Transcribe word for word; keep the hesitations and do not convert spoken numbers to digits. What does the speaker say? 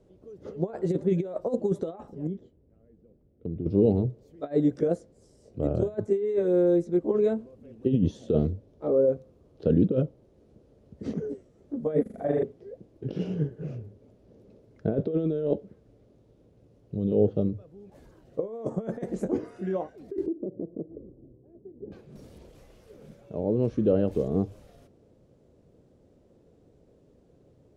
Moi, j'ai pris le gars en costard, Nick. Comme toujours, hein. Ah, il est classe. Bah. Et toi, t'es. Euh, il s'appelle comment le gars? Ellis. Ah, voilà. Salut, toi. Bref, allez. À toi l'honneur. Mon eurofemme. Oh, ouais, ça enflure. Alors, heureusement, je suis derrière toi, hein.